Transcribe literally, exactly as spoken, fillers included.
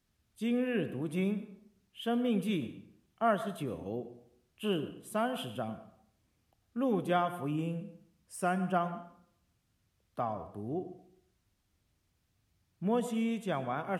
今日读经，申命记二十九至三十章，路加福音三章。导读。摩西讲完二